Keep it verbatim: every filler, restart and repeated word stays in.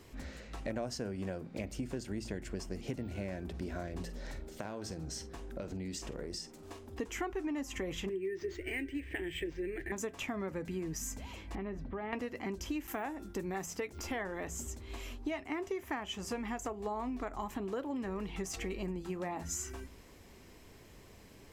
And also, you know, Antifa's research was the hidden hand behind thousands of news stories. The Trump administration uses anti-fascism as a term of abuse and has branded Antifa domestic terrorists. Yet anti-fascism has a long but often little-known history in the U S